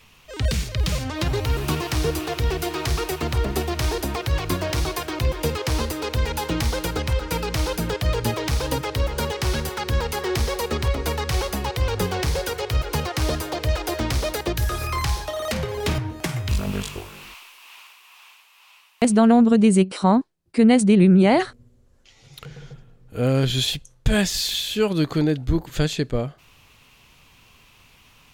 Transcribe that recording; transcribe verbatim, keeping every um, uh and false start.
Est-ce dans l'ombre des écrans? Que naissent des lumières? euh, Je suis pas sûr de connaître beaucoup. Enfin, je sais pas.